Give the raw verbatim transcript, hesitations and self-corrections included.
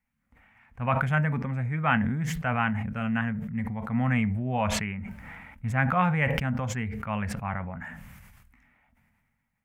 Tai vaikka sä näet jonkun tommosen hyvän ystävän, jota on nähnyt niin kuin vaikka moniin vuosiin, niin sehän kahvihetki on tosi kallisarvoinen.